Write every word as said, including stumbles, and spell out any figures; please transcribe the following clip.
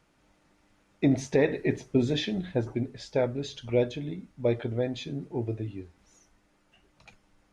Instead, its position has been established gradually by convention over the years.